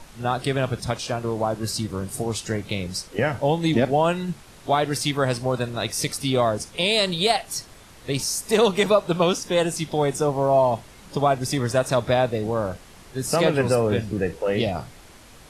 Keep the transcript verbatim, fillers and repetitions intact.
not giving up a touchdown to a wide receiver in four straight games. Yeah. Only yep. one wide receiver has more than like sixty yards, and yet they still give up the most fantasy points overall to wide receivers. That's how bad they were. The Some of it, though, been, is who they played. Yeah.